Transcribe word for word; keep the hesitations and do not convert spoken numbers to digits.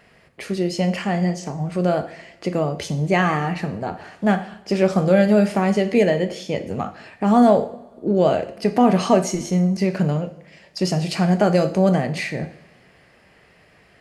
出去先看一下小红书的这个评价啊什么的，那就是很多人就会发一些避雷的帖子嘛。然后呢，我就抱着好奇心，就可能就想去尝尝到底有多难吃。